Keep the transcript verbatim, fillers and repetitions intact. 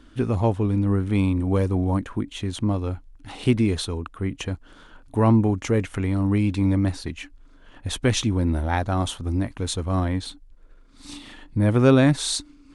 At the hovel in the ravine where the White Witch's mother, a hideous old creature, grumbled dreadfully on reading the message, especially when the lad asked for the necklace of eyes. Nevertheless,